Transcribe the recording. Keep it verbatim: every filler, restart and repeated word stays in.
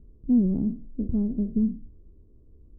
"Very well," replied Ozma.